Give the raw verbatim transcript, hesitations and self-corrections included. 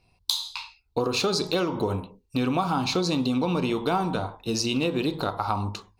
Orushozi Elgon ni rumwe aha nshozi ndingwa omuri Uganda eziine ebirika aha mutwe.